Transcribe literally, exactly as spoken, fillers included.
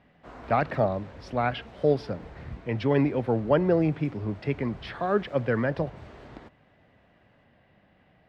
dot com slash wholesome and join the over one million people who've taken charge of their mental